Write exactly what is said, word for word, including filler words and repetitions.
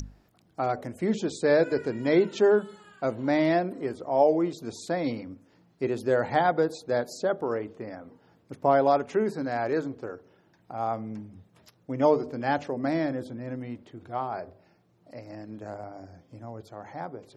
Uh, Confucius said that the nature of man is always the same. It is their habits that separate them. There's probably a lot of truth in that, isn't there? Um, we know that the natural man is an enemy to God. And, uh, you know, it's our habits.